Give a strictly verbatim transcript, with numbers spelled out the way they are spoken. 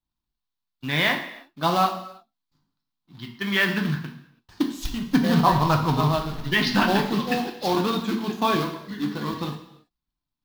Neye? Gala. Gittim geldim. Siktir amına koyayım. beş tane. Orada da Türk mutfağı yok.